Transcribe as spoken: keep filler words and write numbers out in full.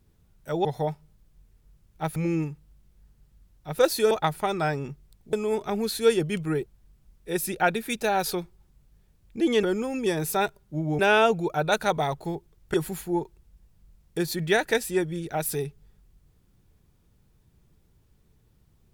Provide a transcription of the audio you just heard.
ɛwɔ hɔ. Afamu afasuo afanan no ahosuo yɛ bibire. Esi ade fitaa so. Ne nyinaa nu mmiɛnsa wuwo na gu adaka baako yɛ fufuo. Esudua kɛseɛ bi ase.